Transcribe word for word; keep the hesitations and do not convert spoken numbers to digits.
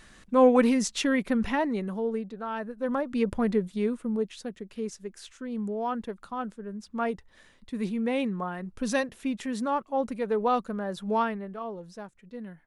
Nor would his cheery companion wholly deny that there might be a point of view from which such a case of extreme want of confidence might, to the humane mind, present features not altogether welcome as wine and olives after dinner.